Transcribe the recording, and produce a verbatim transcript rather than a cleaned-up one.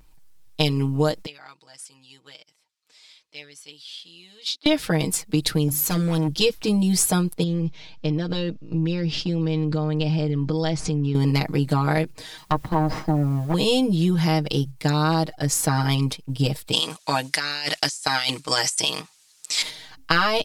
and what they are blessing you with. There is a huge difference between someone gifting you something, another mere human going ahead and blessing you in that regard, opposed to when you have a God-assigned gifting or God-assigned blessing. I